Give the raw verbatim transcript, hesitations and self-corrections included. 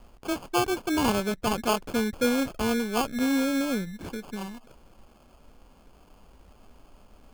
Just what is the matter with that doctrine, please, and what do you mean? She snapped.